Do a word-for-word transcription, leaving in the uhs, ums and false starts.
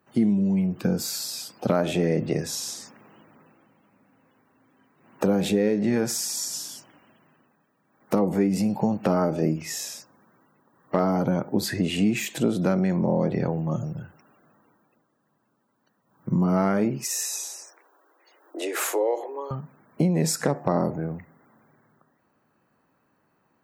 e muitas tragédias. Tragédias talvez incontáveis para os registros da memória humana, mas de forma inescapável